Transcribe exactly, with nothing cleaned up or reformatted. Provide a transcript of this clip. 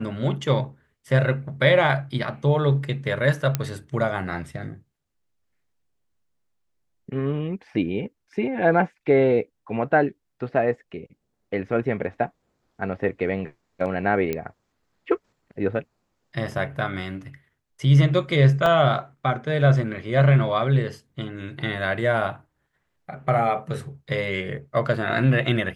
mucho, se recupera y a todo lo que te resta, pues es pura ganancia, ¿no? Mm, sí, sí, además que como tal, tú sabes que el sol siempre está, a no ser que venga una nave y diga, ¡chup! Adiós sol. Exactamente. Sí, siento que esta parte de las energías renovables en, en el área para pues eh, ocasionar ener-